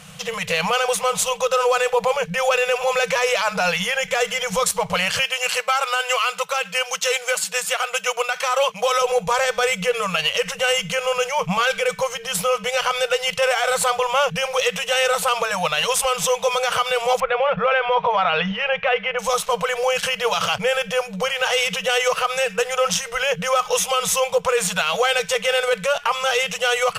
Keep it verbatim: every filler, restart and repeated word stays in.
légitimité maanaam Ousmane Sonko doon wane boppam di wane ne moom la gaa yi àndal yéen kaay gi di Vox Populi xëy di ñu xibaar naan ñu en tout cas démb ca université Cheikh Anta Diop bu Ndakaaru mbooloo mu bare bari génnoon nañu étudiants yi génnoon nañu malgré covid dix-neuf bi nga xam ne dañuy tere ay rassemblement démb étudiants yi rassemblé wu nañu Ousmane Sonko ma nga xam ne moo fa demoon loolee moo ko waral yéen kaay gi di Vox Populi mooy xëy di wax nee na démb bëri na ay étudiants yoo xam ne dañu doon jubilé di wax Ousmane Sonko président waaye nag ca geneen wet ga am na ay étudiants yoo